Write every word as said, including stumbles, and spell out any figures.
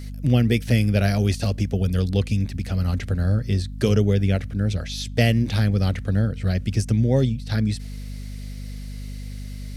one big thing that I always tell people when they're looking to become an entrepreneur is go to where the entrepreneurs are. Spend time with entrepreneurs, right? Because the more you, time you